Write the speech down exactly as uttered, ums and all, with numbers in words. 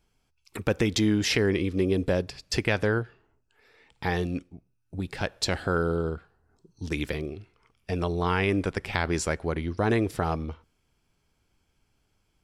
but they do share an evening in bed together. And we cut to her leaving. And the line that the cabbie's like, "What are you running from?"